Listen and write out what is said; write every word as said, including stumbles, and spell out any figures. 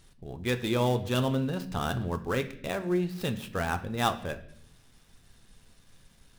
We'll get the old gentleman this time or break every cinch strap in the outfit.